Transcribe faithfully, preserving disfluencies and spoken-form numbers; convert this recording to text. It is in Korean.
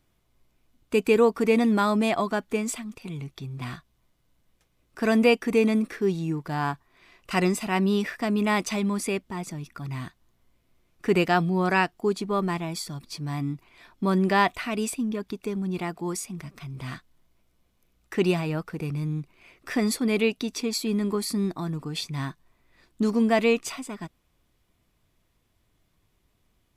때때로 그대는 마음에 억압된 상태를 느낀다. 그런데 그대는 그 이유가 다른 사람이 흑암이나 잘못에 빠져 있거나 그대가 무어라 꼬집어 말할 수 없지만 뭔가 탈이 생겼기 때문이라고 생각한다. 그리하여 그대는 큰 손해를 끼칠 수 있는 곳은 어느 곳이나 누군가를 찾아갔다.